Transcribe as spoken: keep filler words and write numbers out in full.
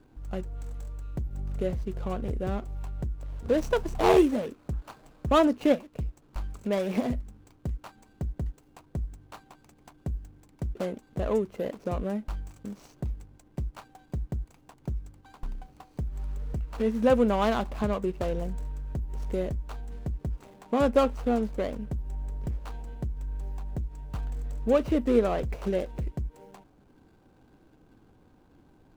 I guess you can't eat that. But this stuff is easy! Find the chick! Mate. They're all chicks, aren't they? This is level nine, I cannot be failing. Skip. Find the doctor on the screen. What should it be like? Click.